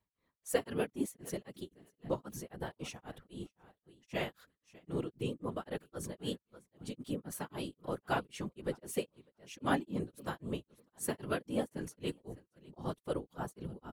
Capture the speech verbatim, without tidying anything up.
سہروردی سلسلہ کی بہت زیادہ اشاعت ہوئی۔ شیخ نور الدین مبارک غزنوی جن کی مساعی اور کاوشوں کی وجہ سے شمالی ہندوستان میں سہروردیہ سلسلے کو بہت فروغ حاصل ہوا،